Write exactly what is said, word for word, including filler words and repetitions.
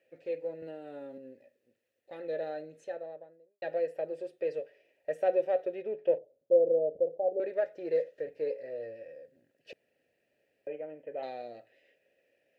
anche con quando era iniziata la pandemia, poi è stato sospeso, è stato fatto di tutto per, per farlo ripartire, perché eh, praticamente da